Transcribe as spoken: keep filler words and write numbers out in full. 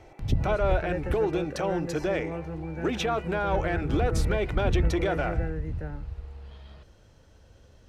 Para and golden tone today. Reach out now and let's make magic together.